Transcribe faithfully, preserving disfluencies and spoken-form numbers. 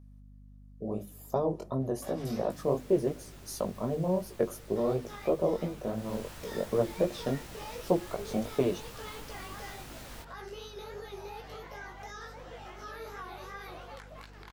Without understanding actual physics, some animals exploit total internal reflection for catching fish.